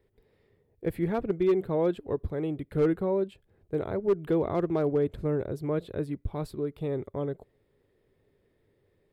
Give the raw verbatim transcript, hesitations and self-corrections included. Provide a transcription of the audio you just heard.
If you happen to be in college or planning to go to college, then I would go out of my way to learn as much as you possibly can on a